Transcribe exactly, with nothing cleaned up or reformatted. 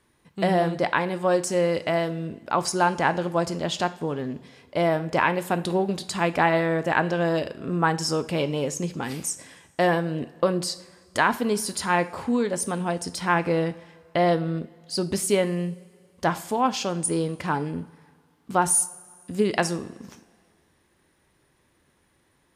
Mhm. Ähm, der eine wollte ähm, aufs Land, der andere wollte in der Stadt wohnen. Ähm, der eine fand Drogen total geil, der andere meinte so, okay, nee, ist nicht meins. Ähm, und da finde ich es total cool, dass man heutzutage ähm, so ein bisschen davor schon sehen kann, was will, also